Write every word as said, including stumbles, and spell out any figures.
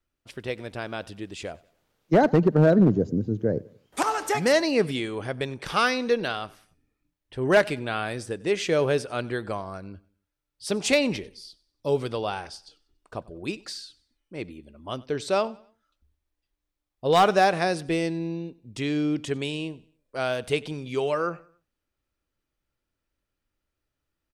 for taking the time out to do the show. Yeah, thank you for having me, Justin. This is great. Politics! Many of you have been kind enough to recognize that this show has undergone some changes over the last couple weeks, maybe even a month or so. A lot of that has been due to me uh, taking your